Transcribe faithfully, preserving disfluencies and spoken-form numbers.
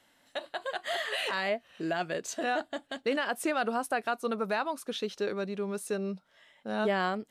I love it. Ja. Lena, erzähl mal, du hast da gerade so eine Bewerbungsgeschichte, über die du ein bisschen... Ja, ja